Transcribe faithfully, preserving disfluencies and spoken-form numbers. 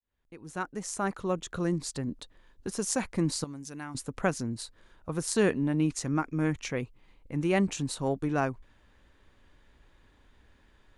It was at this psychological instant that a second summons announced the presence of a certain Anita McMurtry in the entrance hall below.